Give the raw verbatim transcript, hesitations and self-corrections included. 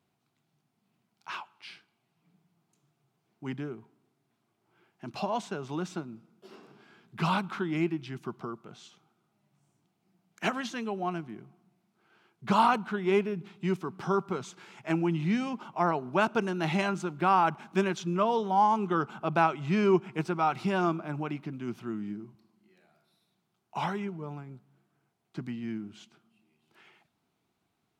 Ouch. We do. And Paul says, listen, God created you for purpose. Every single one of you. God created you for purpose. And when you are a weapon in the hands of God, then it's no longer about you, it's about Him and what He can do through you. Yes. Are you willing to be used?